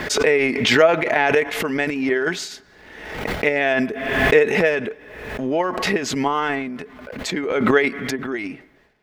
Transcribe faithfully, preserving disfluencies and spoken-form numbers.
a drug addict for many years, and it had warped his mind to a great degree.